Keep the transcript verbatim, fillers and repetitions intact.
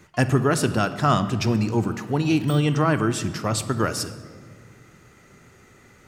at Progressive dot com to join the over twenty-eight million drivers who trust Progressive.